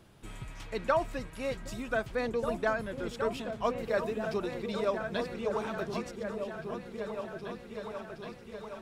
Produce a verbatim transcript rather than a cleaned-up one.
And don't forget to use that FanDuel link down in the description. I hope you guys did enjoy this video. Next video we'll have a G T A.